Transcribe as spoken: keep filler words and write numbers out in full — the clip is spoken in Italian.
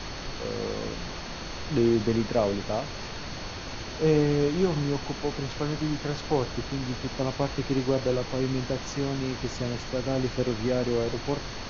uh, de, dell'idraulica. E io mi occupo principalmente di trasporti, quindi tutta la parte che riguarda la pavimentazione, che siano stradali, ferroviarie o aeroporti